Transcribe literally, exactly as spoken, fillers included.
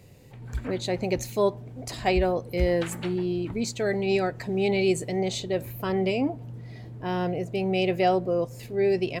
which I think its full title is the Restore New York Communities Initiative funding, um, is being made available through the